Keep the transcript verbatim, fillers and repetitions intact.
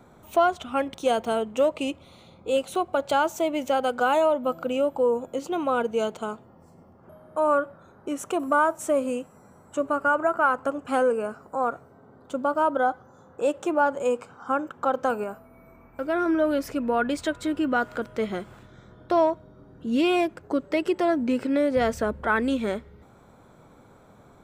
First Hunt किया था, जो कि एक सौ पचास से भी ज़्यादा गाय और बकरियों को इसने मार दिया था। और इसके बाद से ही चुपाकाब्रा का आतंक फैल गया और चुपाकाब्रा एक के बाद एक हंट करता गया। अगर हम लोग इसकी बॉडी स्ट्रक्चर की बात करते हैं तो ये एक कुत्ते की तरह दिखने जैसा प्राणी है।